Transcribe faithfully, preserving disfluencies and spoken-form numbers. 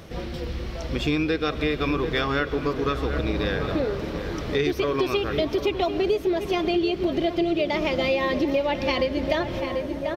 Machine ਦੇ ਕਰਕੇ ਕੰਮ ਰੁਕਿਆ ਹੋਇਆ, ਟੋਬਾ ਪੂਰਾ ਸੁੱਕ ਨਹੀਂ ਰਿਹਾ ਹੈਗਾ। ਇਹੀ ਪ੍ਰੋਬਲਮ ਹੈ। ਤੁਸੀਂ ਟੋਬੇ ਦੀ ਸਮੱਸਿਆ ਦੇ ਲਈ ਕੁਦਰਤ ਨੂੰ ਜਿਹੜਾ ਹੈਗਾ ਆ ਜ਼ਿੰਮੇਵਾਰ ਠਹਿਰੇ ਦਿੱਤਾ ਠਹਿਰੇ ਦਿੱਤਾ